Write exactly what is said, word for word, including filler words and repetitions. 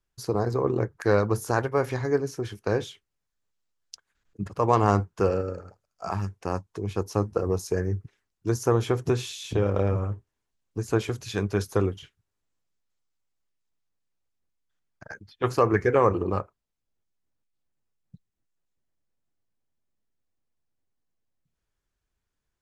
بس انا عايز اقول لك آه، بس عارف بقى في حاجه لسه ما شفتهاش. انت طبعا هت هت, هت مش هتصدق بس يعني لسه ما شفتش آه، لسه ما شفتش انترستيلر. انت شفته قبل كده ولا لا؟